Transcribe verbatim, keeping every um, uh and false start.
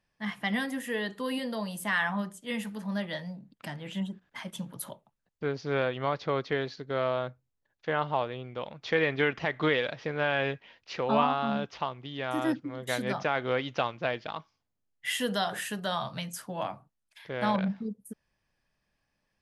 哎，反正就是多运动一下，然后认识不同的人，感觉真是还挺不错。是是，羽毛球确实是个非常好的运动，缺点就是太贵了。现在球哦，啊、场地啊什么，对对对，感觉是的，价格一涨再涨。是的，是的，没错儿。那我对，们这次